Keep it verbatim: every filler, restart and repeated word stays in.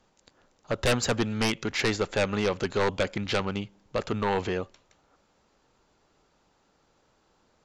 Attempts have been made to trace the family of the girl back in Germany, but to no avail.